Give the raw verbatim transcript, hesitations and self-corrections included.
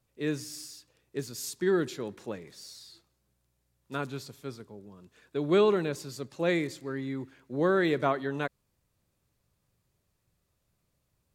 is, is a spiritual place, not just a physical one. The wilderness is a place where you worry about your next